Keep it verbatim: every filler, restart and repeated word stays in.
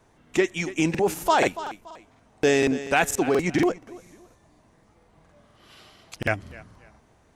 get you into a fight, then that's the way you do it. Yeah.